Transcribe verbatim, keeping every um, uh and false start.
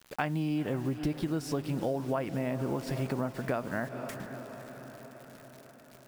I need a ridiculous looking old white man who looks like he could run for governor.